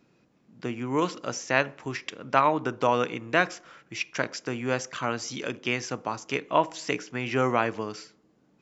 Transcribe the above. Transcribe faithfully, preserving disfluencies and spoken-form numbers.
The euro's ascent pushed down the dollar index which tracks the U S currency against a basket of six major rivals